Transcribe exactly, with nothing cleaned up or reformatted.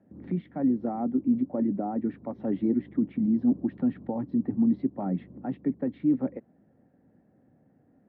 fiscalizado e de qualidade aos passageiros que utilizam os transportes intermunicipais. A expectativa é